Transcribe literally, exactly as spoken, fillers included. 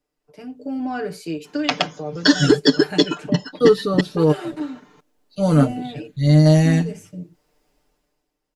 天候もあるし、一人だと危ない人がいると。そうそうそう。そうなんですよね。えー、そうですね。